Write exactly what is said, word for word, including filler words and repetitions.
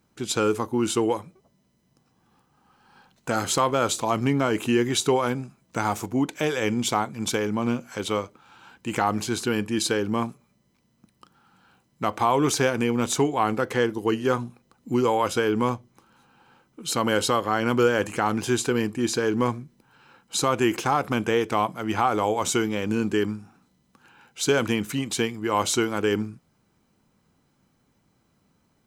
blev taget fra Guds ord. Der har så været strømninger i kirkehistorien, der har forbudt al anden sang end salmerne, altså de gamle testamentlige salmer. Når Paulus her nævner to andre kategorier ud over salmer, som jeg så regner med er de gamle testamentlige salmer, så er det et klart mandat om, at vi har lov at synge andet end dem. Selvom det er en fin ting, vi også synger dem.